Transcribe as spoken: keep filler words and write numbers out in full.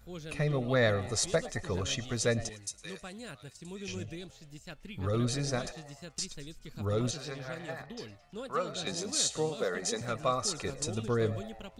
became aware of the spectacle she presented. Roses at roses in her hat, roses and strawberries in her basket to the brim.